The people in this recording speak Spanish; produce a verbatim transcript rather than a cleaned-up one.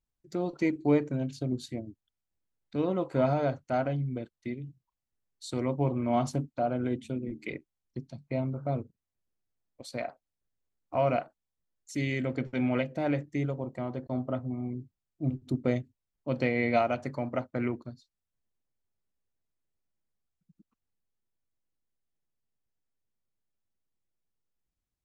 Todo te puede tener solución. Todo lo que vas a gastar a invertir solo por no aceptar el hecho de que te estás quedando calvo. O sea, ahora, si lo que te molesta es el estilo, ¿por qué no te compras un, un tupé? O te, ahora te compras pelucas.